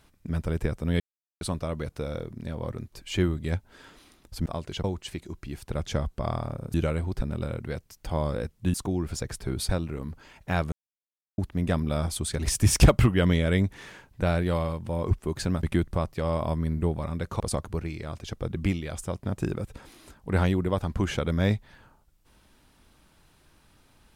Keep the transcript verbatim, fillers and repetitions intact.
mentaliteten. Och jag gjorde sånt arbete när jag var runt tjugo. Som alltid coach fick uppgifter att köpa dyrare hotell eller du vet, ta ett dyrt skor för sex tusen hellrum. Även mot min gamla socialistiska programmering där jag var uppvuxen med. Fick ut på att jag av min dåvarande köpa saker på rea alltid köpa det billigaste alternativet. Och det han gjorde var att han pushade mig.